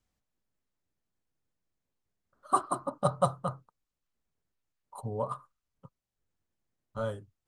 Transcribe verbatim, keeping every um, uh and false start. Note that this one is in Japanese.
怖っ。はい。